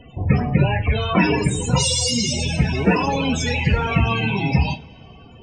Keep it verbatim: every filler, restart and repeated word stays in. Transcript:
Back on the sun, won't you come?